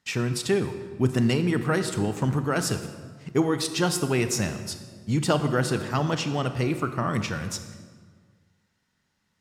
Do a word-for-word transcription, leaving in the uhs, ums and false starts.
Insurance too, with the Name Your Price tool from Progressive. It works just the way it sounds. You tell Progressive how much you want to pay for car insurance,